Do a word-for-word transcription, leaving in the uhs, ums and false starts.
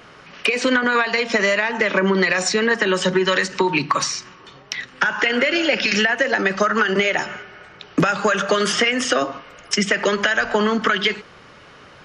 que es una nueva ley federal de remuneraciones de los servidores públicos. Atender y legislar de la mejor manera, bajo el consenso, si se contara con un proyecto